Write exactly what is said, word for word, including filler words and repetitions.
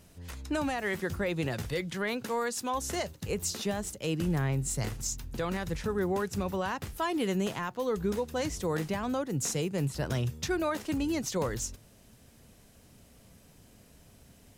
No matter if you're craving a big drink or a small sip, it's just eighty-nine cents. Don't have the True Rewards mobile app? Find it in the Apple or Google Play Store to download and save instantly. True North Convenience Stores.